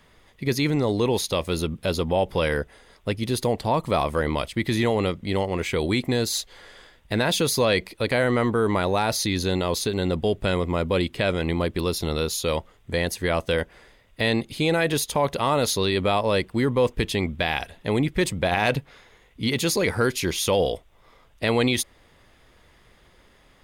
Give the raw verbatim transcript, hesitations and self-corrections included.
Because even the little stuff as a as a ball player, like you just don't talk about very much because you don't want to you don't want to show weakness. And that's just like, like I remember my last season, I was sitting in the bullpen with my buddy Kevin, who might be listening to this. So Vance, if you're out there. And he and I just talked honestly about, like, we were both pitching bad. And when you pitch bad, it just, like, hurts your soul. And when you